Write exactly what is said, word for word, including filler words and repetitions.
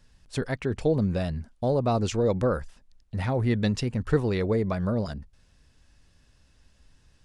Sir Ector told him then all about his royal birth, and how he had been taken privily away by Merlin.